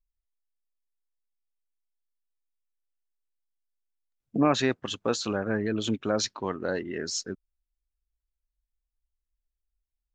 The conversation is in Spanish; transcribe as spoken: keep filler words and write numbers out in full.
No, sí, por supuesto, la era de hielo es un clásico, ¿verdad? Y es,